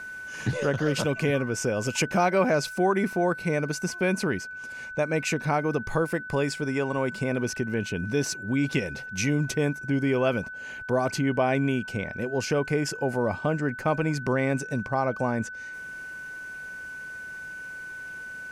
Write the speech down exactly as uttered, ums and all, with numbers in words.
recreational cannabis sales. And Chicago has forty-four cannabis dispensaries. That makes Chicago the perfect place for the Illinois Cannabis Convention this weekend, June tenth through the eleventh. Brought to you by NECANN. It will showcase over one hundred companies, brands, and product lines